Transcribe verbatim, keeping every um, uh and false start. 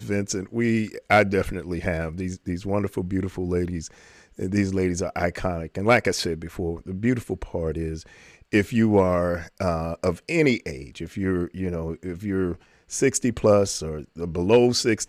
Vincent. We, I definitely have these these wonderful, beautiful ladies. These ladies are iconic. And like I said before, the beautiful part is if you are uh, of any age, if you're, you know, if you're sixty plus or below sixty,